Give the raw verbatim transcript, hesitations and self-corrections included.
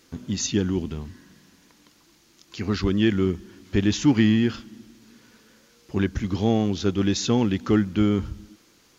ici à Lourdes, qui rejoignait le Pélé Sourire. Pour les plus grands adolescents, l'école de